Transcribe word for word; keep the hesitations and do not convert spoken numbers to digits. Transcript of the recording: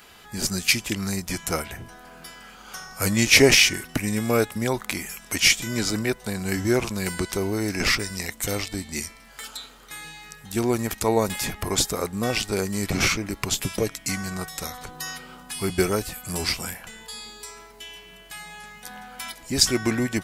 незначительные детали. Они чаще принимают мелкие, почти незаметные, но верные бытовые решения каждый день. Дело не в таланте, просто однажды они решили поступать именно так, выбирать нужное. Если бы люди